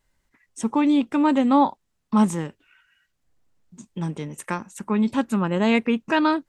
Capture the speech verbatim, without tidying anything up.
そこに行くまでの、まず、なんていうんですか、そこに立つまで大学行くかな、